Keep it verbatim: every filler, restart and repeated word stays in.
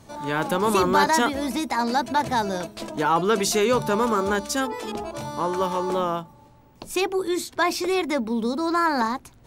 Ya tamam Bize anlatacağım. Bana bir özet anlat bakalım. Ya abla bir şey yok, tamam anlatacağım. Allah Allah. Sen bu üst başı nerede buldun, onu anlat.